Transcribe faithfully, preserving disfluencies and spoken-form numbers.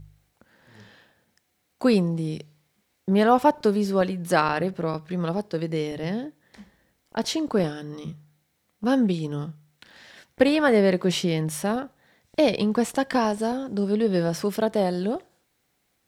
Quindi me l'ho fatto visualizzare proprio, me l'ho fatto vedere a cinque anni, bambino, prima di avere coscienza, e in questa casa dove lui aveva suo fratello